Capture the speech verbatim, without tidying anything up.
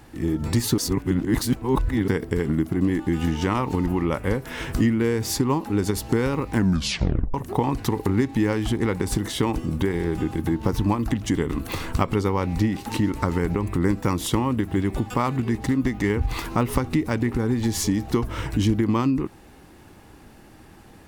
dissociation, il est le premier du genre au niveau de la haie. Il est, selon les experts, un mission contre les pillages et la destruction des, des, des patrimoines culturels. Après avoir dit qu'il avait donc l'intention de plaider coupable des crimes de guerre, Al-Faki a déclaré, je cite, « Je demande